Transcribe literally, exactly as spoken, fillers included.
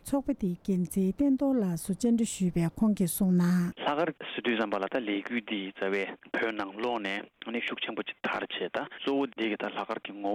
촉베디 겐제 텐도라 수전드 슈베 콩게 소나 사거 스튜디오 발라타 레규디 자베 페낭로네 아니 슈크창부치 타르체다 조 디게다 사거